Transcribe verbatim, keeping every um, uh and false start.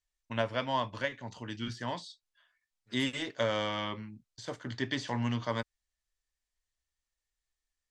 on a vraiment un break entre les deux séances. Et euh, sauf que le T P sur le monochromatique,